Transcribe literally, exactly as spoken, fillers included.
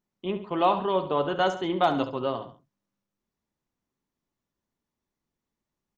این کلاه رو داده دست این بنده خدا